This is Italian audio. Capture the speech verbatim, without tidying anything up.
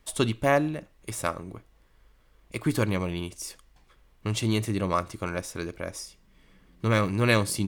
sto di pelle e sangue. E qui torniamo all'inizio. Non c'è niente di romantico nell'essere depressi. Non è un, non è un sintomo